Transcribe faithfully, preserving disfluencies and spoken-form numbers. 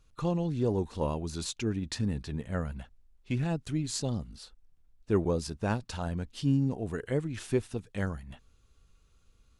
Conall Yellowclaw was a sturdy tenant in Erin. He had three sons. There was at that time a king over every fifth of Erin.